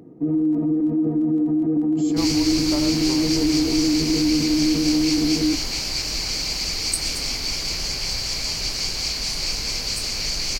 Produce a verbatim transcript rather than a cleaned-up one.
Все будет хорошо.